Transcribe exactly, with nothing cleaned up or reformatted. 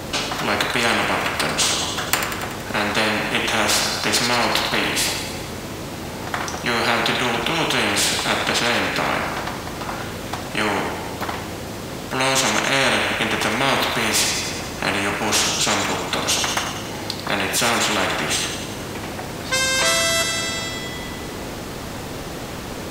like piano button, and then it has this mouthpiece. You have to do two things at the same time. You blow some air into the mouthpiece and you push some buttons, and it sounds like this.